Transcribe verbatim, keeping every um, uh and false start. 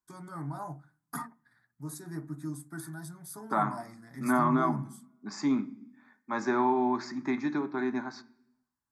Então, normal, você vê, porque os personagens não são tá. normais, né? Eles não, não. Bônus. Sim, mas eu entendi o teu linha de raciocínio.